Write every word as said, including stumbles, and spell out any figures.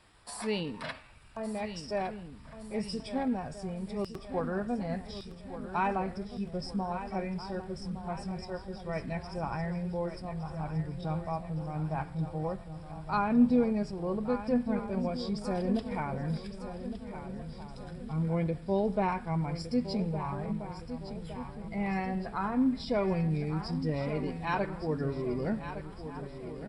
seam. My next step is to trim that seam to a quarter of an inch. I like to keep a small cutting surface and pressing surface right next to the ironing board so I'm not having to jump up and run back and forth. I'm doing this a little bit different than what she said in the pattern. I'm going to fold back on my stitching line, and I'm showing you today the add a quarter ruler.